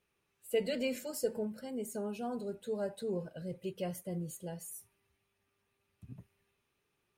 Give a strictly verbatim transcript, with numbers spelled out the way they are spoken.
Ces deux défauts se comprennent et s'engendrent tour à tour, répliqua Stanislas.